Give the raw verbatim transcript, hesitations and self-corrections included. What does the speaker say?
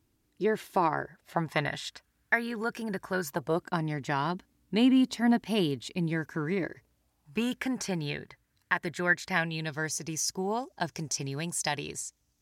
You're far from finished. Are you looking to close the book on your job? Maybe turn a page in your career? Be continued at the Georgetown University School of Continuing Studies.